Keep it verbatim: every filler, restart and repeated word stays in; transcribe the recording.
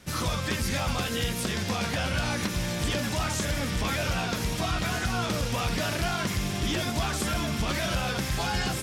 Хопить гаманете по горах, ебашим по горах, по горах, по горах, ебашим по горах.